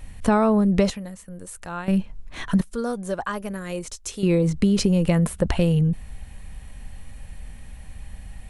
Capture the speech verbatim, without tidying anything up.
sorrow and bitterness in the sky, and floods of agonized tears beating against the pane.